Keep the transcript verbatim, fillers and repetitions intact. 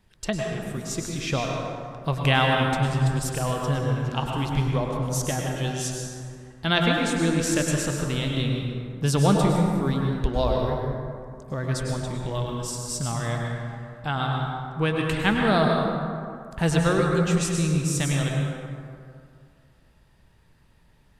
Technically, a three sixty shot of Gowan turns into a skeleton after he's been robbed from the scavengers. And I think this really sets us up for the ending. There's a one two three blow, or I guess one two blow in this scenario, um, where the camera has a very interesting semiotic